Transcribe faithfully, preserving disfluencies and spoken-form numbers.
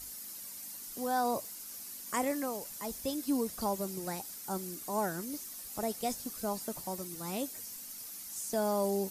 Well, I don't know. I think you would call them le um arms, but I guess you could also call them legs. So